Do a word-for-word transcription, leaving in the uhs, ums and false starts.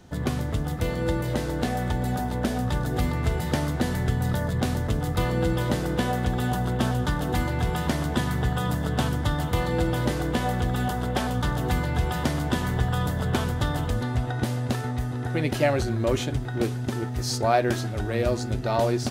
Bring the cameras in motion with, with the sliders and the rails and the dollies.